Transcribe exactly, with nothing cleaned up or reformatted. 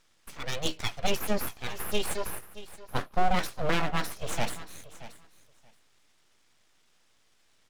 Fabrica rizos, narcisos, papuras, barbas y sesos.